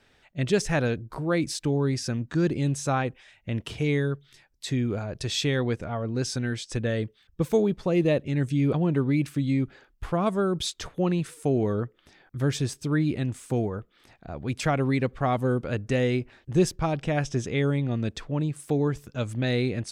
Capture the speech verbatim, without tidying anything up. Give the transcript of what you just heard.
and just had a great story, some good insight and care to uh, to share with our listeners today. Before we play that interview, I wanted to read for you Proverbs twenty-four, verses three and four. Uh, we try to read a proverb a day. This podcast is airing on the twenty-fourth of May, and so